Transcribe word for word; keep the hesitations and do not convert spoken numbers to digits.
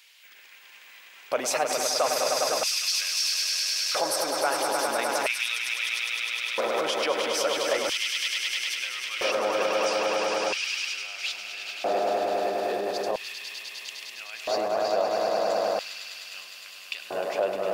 But he's had to suffer constant battle to maintain when push jockeys such as H.